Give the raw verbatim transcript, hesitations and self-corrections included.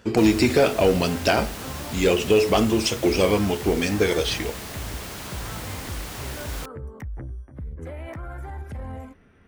La política augmentà i els dos bàndols s'acusaven mútuament d'agressió.